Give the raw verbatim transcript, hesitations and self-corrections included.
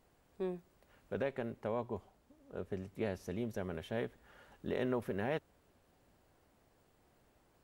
م. فده كان توجه في الاتجاه السليم زي ما انا شايف، لانه في النهايه